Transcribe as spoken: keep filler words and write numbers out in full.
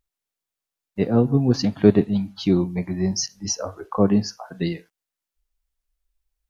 The album was included in Q Magazine's list of recordings of the year.